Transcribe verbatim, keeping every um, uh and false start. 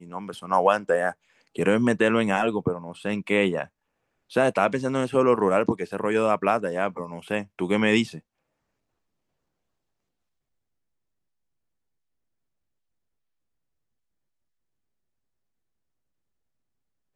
Y no, hombre, eso no aguanta ya. Quiero meterlo en algo, pero no sé en qué ya. O sea, estaba pensando en eso de lo rural porque ese rollo da plata ya, pero no sé. ¿Tú qué me dices?